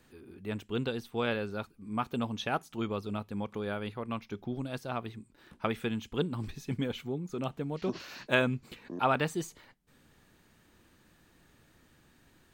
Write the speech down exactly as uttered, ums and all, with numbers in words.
deren Sprinter ist vorher, der sagt, machte noch einen Scherz drüber, so nach dem Motto, ja, wenn ich heute noch ein Stück Kuchen esse, habe ich, hab ich für den Sprint noch ein bisschen mehr Schwung, so nach dem Motto. ähm, aber das ist